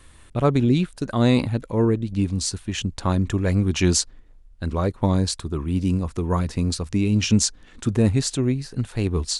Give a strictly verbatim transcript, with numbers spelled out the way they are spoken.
But I believed that I had already given sufficient time to languages, and likewise to the reading of the writings of the ancients, to their histories and fables.